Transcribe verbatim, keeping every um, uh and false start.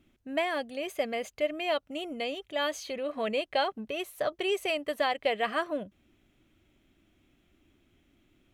मैं अगले सेमेस्टर में अपनी नई क्लास शुरू होने का बेसब्री से इंतज़ार कर रहा हूँ!